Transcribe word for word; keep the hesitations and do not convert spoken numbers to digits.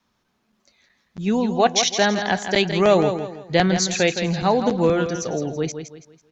You'll watch them as they grow, demonstrating how the world is always